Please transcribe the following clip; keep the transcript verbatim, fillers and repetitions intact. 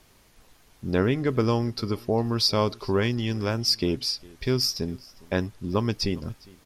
Neringa belonged to the former South Curranian landscapes Pilstin and Lometina.